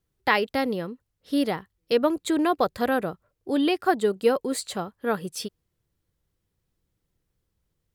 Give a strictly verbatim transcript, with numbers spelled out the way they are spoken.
Titanium, ହୀରା ଏବଂ ଚୂନପଥରର ଉଲ୍ଲେଖଯୋଗ୍ୟ ଉତ୍ସ ରହିଛି ।